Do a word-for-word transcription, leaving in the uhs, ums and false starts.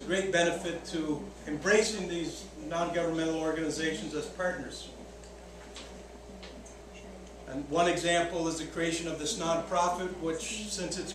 great benefit to embracing these non-governmental organizations as partners. And one example is the creation of this nonprofit, which, since its